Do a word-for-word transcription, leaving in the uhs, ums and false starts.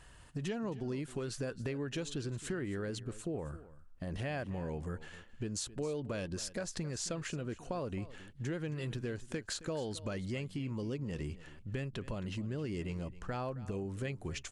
The general belief was that they were just as inferior as before, and had, moreover, been spoiled by a disgusting assumption of equality driven into their thick skulls by Yankee malignity bent upon humiliating a proud though vanquished